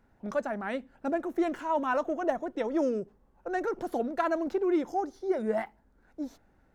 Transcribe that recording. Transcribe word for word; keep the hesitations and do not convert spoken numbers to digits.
มึงเข้าใจไหมแล้วมันก็เฟี้ยงข้าวมาแล้วกูก็แดกก๋วยเตี๋ยวอยู่แล้วมันก็ผสมกันนะมึงคิดดูดิโคตรเหี้ยเลยแหละ